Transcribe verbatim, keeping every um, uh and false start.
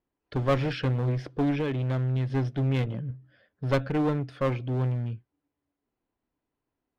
"Towarzysze moi spojrzeli na mnie ze zdumieniem. Zakryłem twarz dłońmi."